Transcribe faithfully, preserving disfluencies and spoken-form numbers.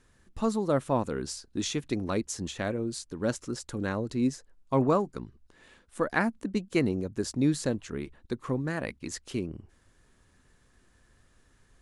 puzzled our fathers, the shifting lights and shadows, the restless tonalities, are welcome, for at the beginning of this new century the chromatic is king.